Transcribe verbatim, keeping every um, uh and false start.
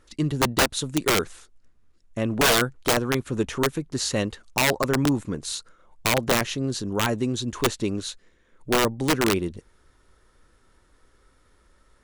into the depths of the earth, and where, gathering for the terrific descent, all other movements, all dashings and writhings and twistings, were obliterated